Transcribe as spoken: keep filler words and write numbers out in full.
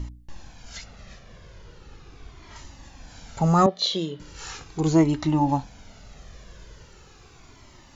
Помолчи, грузовик Лева.